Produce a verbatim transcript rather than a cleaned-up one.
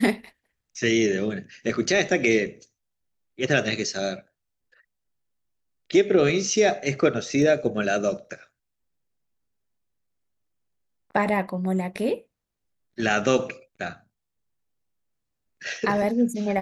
Sí, de una. Escuchá esta que, esta la tenés que saber. ¿Qué provincia es conocida como la Docta? ¿Para como la qué? La Docta. A ver, decime